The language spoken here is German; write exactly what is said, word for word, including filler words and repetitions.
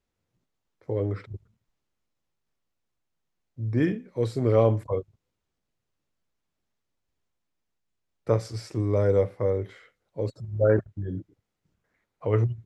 vorangestellt. D, aus dem Rahmen fallen. Das ist leider falsch. Aus dem Bein gehen. Aber ich,